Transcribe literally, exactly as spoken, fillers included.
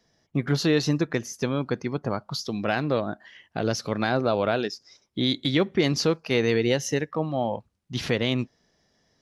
Incluso yo siento que el sistema educativo te va acostumbrando a, a las jornadas laborales. Y, y yo pienso que debería ser como diferente.